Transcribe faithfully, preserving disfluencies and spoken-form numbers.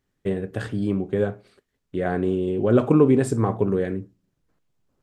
التخييم وكده يعني، ولا كله بيناسب مع كله يعني؟